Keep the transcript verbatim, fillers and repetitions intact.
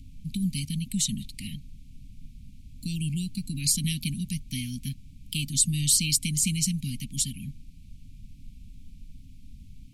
tunteitani kysynytkään. Koulun luokkakuvassa näytin opettajalta, kiitos myös siistin sinisen paitapuseron.